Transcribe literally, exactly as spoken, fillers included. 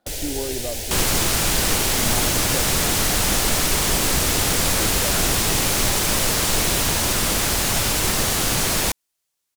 Too worried about this.